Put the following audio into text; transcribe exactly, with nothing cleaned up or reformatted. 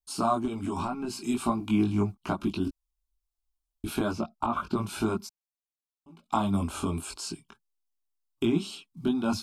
sage im Johannesevangelium Kapitel die Verse achtundvierzig und einundfünfzig. Ich bin das